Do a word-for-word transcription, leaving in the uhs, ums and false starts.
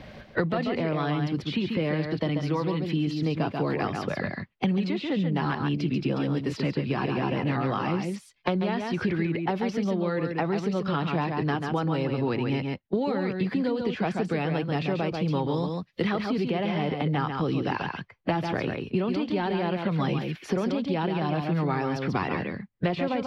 Or budget airlines with cheap fares but then exorbitant fees to make up for it elsewhere. And we just should not need to be dealing with this type of yada yada in our lives. And yes, you could read every single word of every single contract, and that's one way of avoiding it. Or you can go with a trusted brand like Metro by T-Mobile that helps you to get ahead and not pull you back. That's right. You don't take yada yada from life, so don't take yada yada from your wireless provider. Metro by